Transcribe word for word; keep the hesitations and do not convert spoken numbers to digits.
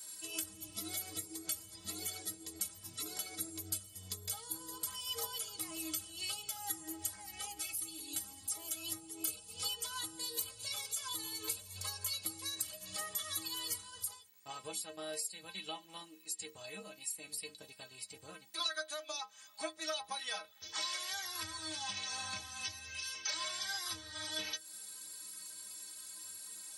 वर्षमा स्टेप अलि long long step भयो अनि सेम सेम तरिकाले स्टेप भयो अनि गठनमा खोपिला परियार